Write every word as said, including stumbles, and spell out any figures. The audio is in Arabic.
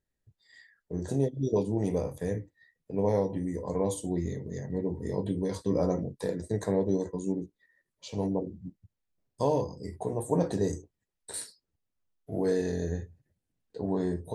والاتنين يقعدوا يرازوني بقى، فاهم؟ اللي هو يقعدوا يقرصوا وي- ويعملوا ويقعدوا ياخدوا القلم وبتاع. الاتنين كانوا يقعدوا يرازوني عشان هم. اه كنا في اولى ابتدائي و... وكنا